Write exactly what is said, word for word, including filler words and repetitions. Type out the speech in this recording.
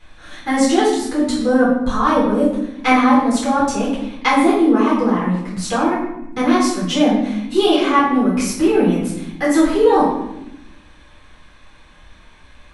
And it's just as good to load a pie with and hide in a straw tick as any rag ladder you can start. And as for Jim, he ain't had no experience, and so he don't